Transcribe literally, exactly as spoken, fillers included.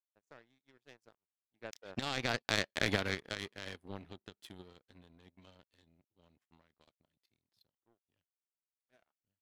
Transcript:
Sorry, you, you were saying something. You got the. No, I got I, I got a I, I have one hooked up to a, an Enigma and one for my Glock nineteen. So cool. Yeah. Yeah.